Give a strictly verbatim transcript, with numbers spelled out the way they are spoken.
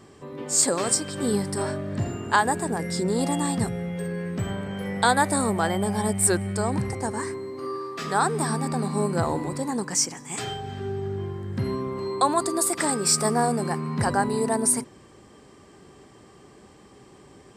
正直に言うとあなたが気に入らないの。あなたを真似ながらずっと思ってたわ。なんであなたの方が表なのかしらね。表の世界に従うのが鏡裏の世界。